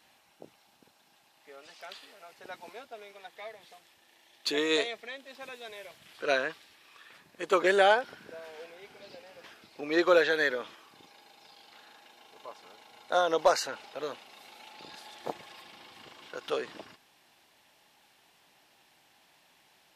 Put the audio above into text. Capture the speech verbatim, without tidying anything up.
Que un descanso, ¿no? Se la comió también con las cabras. ¿No? Sí. La que está ahí enfrente, esa es la llanero. Espera, ¿eh? ¿Esto qué es la? La humidícola llanero. Humidícola llanero. No pasa, ¿eh? Ah, no pasa, perdón. Ya estoy.